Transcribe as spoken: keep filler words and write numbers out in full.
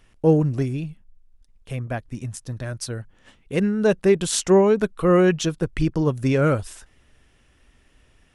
"Only," came back the instant answer, "in that they destroy the courage of the people of the earth."